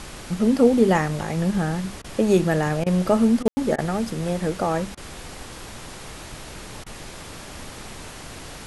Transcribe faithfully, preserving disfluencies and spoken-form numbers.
hứng thú đi làm lại nữa hả? Cái gì mà làm em có hứng thú vậy? Nói chị nghe thử coi.